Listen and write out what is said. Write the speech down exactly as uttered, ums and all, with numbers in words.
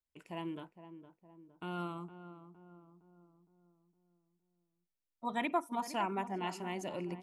الكلام ده. اه. وغريبة في مصر عامة، عشان عايزة اقولك